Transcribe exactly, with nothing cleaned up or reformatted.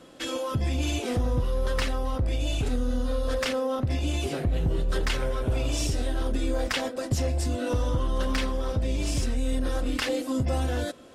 I'll be right back, but take too long. I'll be saying I'll be faithful, but I